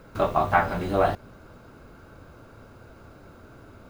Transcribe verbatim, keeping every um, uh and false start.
กระเป๋าตังค์ครั้งที่เท่าไหร่